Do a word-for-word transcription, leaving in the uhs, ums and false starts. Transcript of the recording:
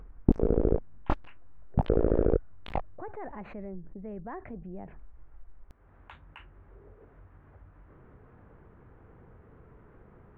Kwatar ashirin zai baka biyar.